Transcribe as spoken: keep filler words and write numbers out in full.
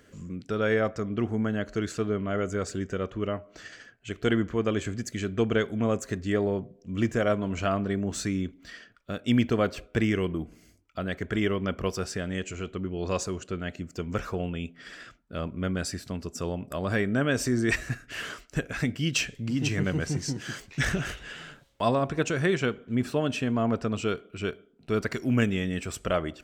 teda ja ten druh umenia, ktorý sledujem najviac, je asi literatúra, že ktorí by povedali, že vždycky, že dobré umelecké dielo v literárnom žánri musí imitovať prírodu a nejaké prírodné procesy a niečo, že to by bol zase už ten nejaký ten vrcholný uh, Nemesis v tomto celom. Ale hej, Nemesis je... Gíč, Gíč je Nemesis. Ale napríklad, že hej, že my v slovenčine máme ten, že, že to je také umenie niečo spraviť.